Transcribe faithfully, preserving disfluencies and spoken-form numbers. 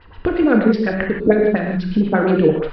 Putting on his coat with both hands to keep our read off.